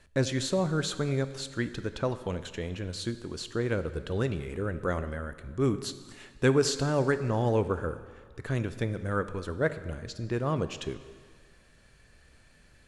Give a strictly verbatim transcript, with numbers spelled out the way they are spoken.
As you saw her swinging up the street to the telephone exchange in a suit that was straight out of the Delineator and brown American boots, there was style written all over her, the kind of thing that Mariposa recognized and did homage to.